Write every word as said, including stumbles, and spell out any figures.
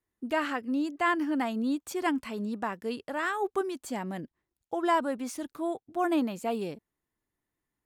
गाहागनि दान होनायनि थिरांथायनि बागै रावबो मिथियामोन, अब्लाबो बिसोरखौ बरनायनाय जायो।